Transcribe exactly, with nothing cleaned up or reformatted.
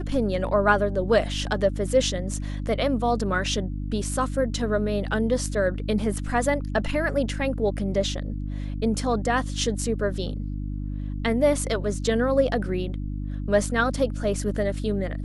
opinion, or rather the wish, of the physicians that M. Valdemar should be suffered to remain undisturbed in his present, apparently tranquil condition, until death should supervene. And this, it was generally agreed, must now take place within a few minutes.